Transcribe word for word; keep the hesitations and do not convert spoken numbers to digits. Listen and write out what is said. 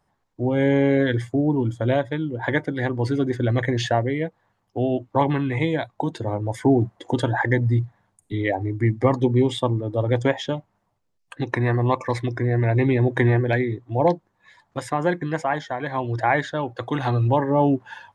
والفول والفلافل والحاجات اللي هي البسيطة دي في الأماكن الشعبية. ورغم إن هي كترة، المفروض كتر الحاجات دي يعني بي- برضه بيوصل لدرجات وحشة، ممكن يعمل نقرس، ممكن يعمل أنيميا، ممكن يعمل أي مرض. بس مع ذلك الناس عايشة عليها ومتعايشة وبتاكلها من بره و...